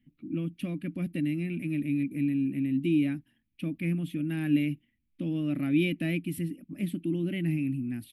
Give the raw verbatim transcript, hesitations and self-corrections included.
los choques que puedes tener en el, en el, en el, en el, en el día, choques emocionales, todo, rabieta, X, eso tú lo drenas en el gimnasio.